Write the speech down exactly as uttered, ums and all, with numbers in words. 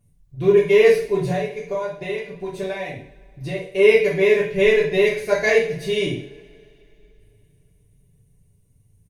दुर्गेश उझकि कऽ देखि पुछलनि जे एक बेर फेर देखि सकैत छी?